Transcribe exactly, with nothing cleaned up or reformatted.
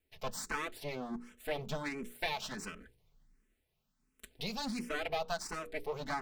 that stops you from doing fascism. Do you think he thought about that stuff before he got